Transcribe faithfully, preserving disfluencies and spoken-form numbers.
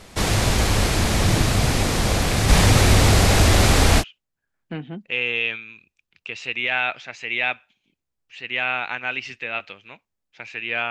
Ujú. Eh, que sería, o sea, sería, sería análisis de datos, ¿no? O sea, sería